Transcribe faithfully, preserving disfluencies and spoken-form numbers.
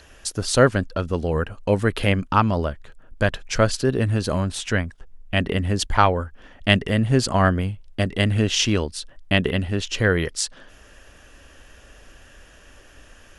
The servant of the Lord overcame Amalek, but trusted in his own strength, and in his power, and in his army, and in his shields, and in his chariots.